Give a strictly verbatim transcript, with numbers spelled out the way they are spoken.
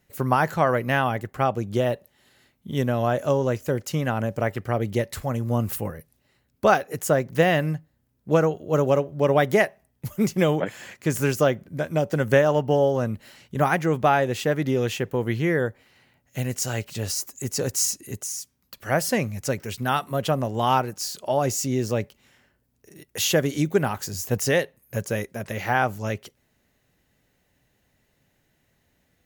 For my car right now, I could probably get, you know, I owe like thirteen on it, but I could probably get twenty-one for it. But it's like, then what, what, what, what do I get? you know, because there's like n- nothing available. And, you know, I drove by the Chevy dealership over here and it's like, just, it's, it's, it's depressing. It's like, there's not much on the lot. It's all I see is like Chevy Equinoxes. That's it. That's a, that they have like,